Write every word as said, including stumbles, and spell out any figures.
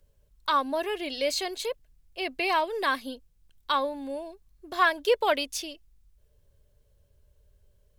ଆମର ରିଲେସନଶିପ୍ ଏବେ ଆଉ ନାହିଁ, ଆଉ ମୁଁ ଭାଙ୍ଗିପଡ଼ିଛି ।